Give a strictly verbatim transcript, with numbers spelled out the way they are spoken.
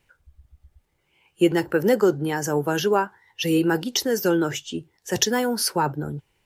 Jednak pewnego dnia zauważyła, że jej magiczne zdolności zaczynają słabnąć.